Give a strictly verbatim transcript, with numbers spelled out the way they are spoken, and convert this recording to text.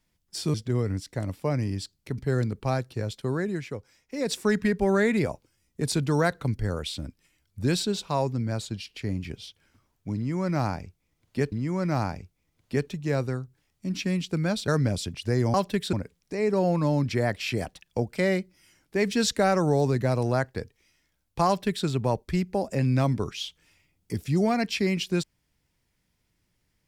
So he's doing, it's kind of funny. He's comparing the podcast to a radio show. Hey, it's Free People Radio. It's a direct comparison. This is how the message changes. When you and I get, you and I get together and change the message, our message. They own politics on it. They don't own jack shit, okay? They've just got a role. They got elected. Politics is about people and numbers. If you want to change this,